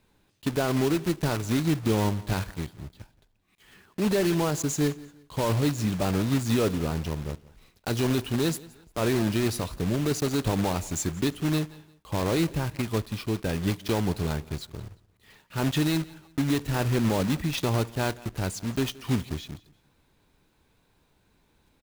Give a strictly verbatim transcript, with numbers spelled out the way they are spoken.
که در مورد تغذیه دام تحقیق میکرد. او در این مؤسسه کارهای زیربنایی زیادی رو انجام داد. از جمله تونست برای اونجا یه ساختمون بسازه تا مؤسسه بتونه کارهای تحقیقاتیشو در یک جا متمرکز کنه. همچنین او یه طرح مالی پیشنهاد کرد که تصویبش طول کشید.